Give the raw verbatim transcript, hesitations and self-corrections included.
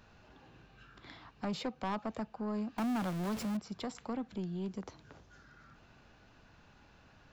А еще папа такой, он на работе, он сейчас скоро приедет.